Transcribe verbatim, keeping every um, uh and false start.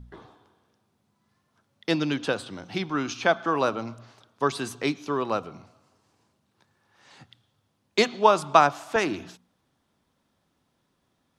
in the New Testament. Hebrews chapter eleven, verses eight through eleven. It was by faith